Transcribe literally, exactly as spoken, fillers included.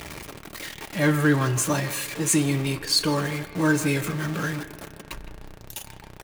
Everyone's life is a unique story worthy of remembering.